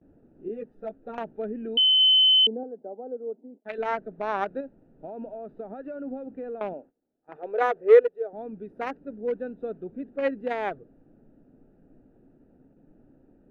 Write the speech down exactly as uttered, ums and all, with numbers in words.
एक सप्ताह पहिलू बनल डबल रोटी खयलाक बाद हम असहज अनुभव केलहुँ आ हमरा भेल जे हम विषाक्त भोजन सँ दुखित पड़ि जायब।